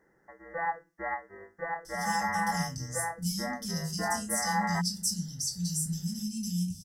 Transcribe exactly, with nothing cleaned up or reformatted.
Now get a fifteen star budget tulips for just nine ninety-nine.